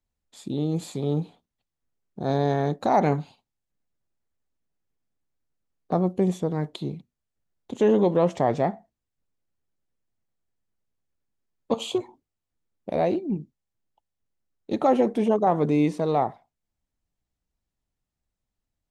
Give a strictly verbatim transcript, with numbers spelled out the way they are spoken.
Sim, sim. É, cara, tava pensando aqui. Tu já jogou Brawl Stars já? Oxe, peraí. E qual jogo tu jogava de celular?